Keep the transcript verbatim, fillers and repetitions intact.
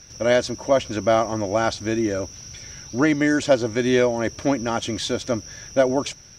that I had some questions about on the last video. Ray Mears has a video on a point notching system that works